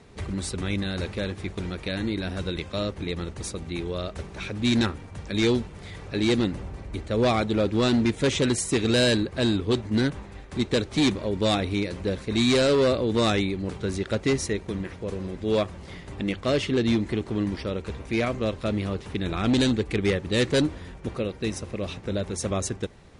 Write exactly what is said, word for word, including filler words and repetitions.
كل مستمعينا لكان في كل مكان إلى هذا اللقاء في اليمن التصدي والتحدي. نعم، اليوم اليمن يتوعد العدوان بفشل استغلال الهدنة لترتيب أوضاعه الداخلية وأوضاع مرتزقته. سيكون محور الموضوع النقاش الذي يمكنكم المشاركة فيه عبر أرقام هواتفنا العاملة. نذكر بها بداية مكررتين صفر واحد ثلاثة سبعة ستة